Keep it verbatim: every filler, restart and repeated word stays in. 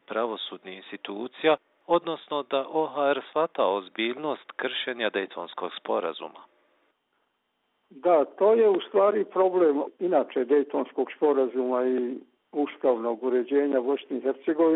pravosudnih institucija, odnosno da O H R shvata ozbiljnost kršenja Dejtonskog sporazuma. Da, to je u stvari problem inače Dejtonskog sporazuma i ustavnog uređenja Bosne i Hercegovine.